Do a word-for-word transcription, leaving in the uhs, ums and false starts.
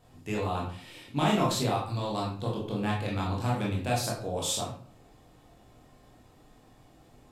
tilaan. Mainoksia me ollaan totuttu näkemään, mutta harvemmin tässä koossa.